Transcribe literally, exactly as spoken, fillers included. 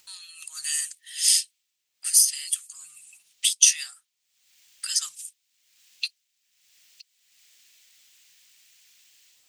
거는 글쎄 조금 비추야. 그래서